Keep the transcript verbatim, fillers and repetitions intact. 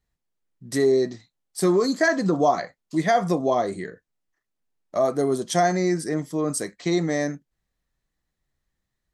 did, so we kind of did the why. We have the why here. Uh, there was a Chinese influence that came in